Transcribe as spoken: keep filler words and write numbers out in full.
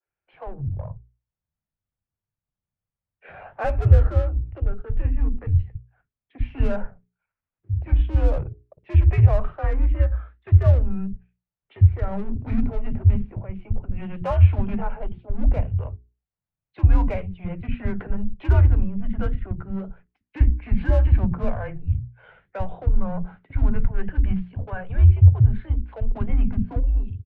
跳舞吗？哎，不能喝，不能喝，这是有本钱，就是就是就是非常嗨，就是就像我们之前我一个同学特别喜欢新裤子乐队，当时我对他还挺无感的，就没有感觉，就是可能知道这个名字，知道这首歌，只只知道这首歌而已。然后呢，就是我的同学特别喜欢，因为新裤子是从国内的一个综艺，